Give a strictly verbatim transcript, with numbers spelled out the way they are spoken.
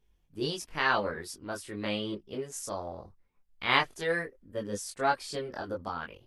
These powers must remain in the soul after the destruction of the body.